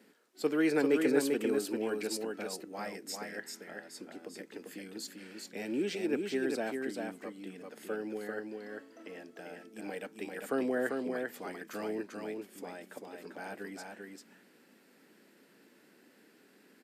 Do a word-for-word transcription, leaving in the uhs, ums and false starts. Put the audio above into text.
So the reason so I'm the making reason this I'm video is more just more about just why it's why there. It's there. Uh, some uh, people, some get, people confused. get confused, and usually and it appears, usually it appears after, after you've updated, updated the firmware, firmware and, uh, and you uh, might update you your firmware, firmware, you might fly your drone, drone, fly a couple different batteries. batteries.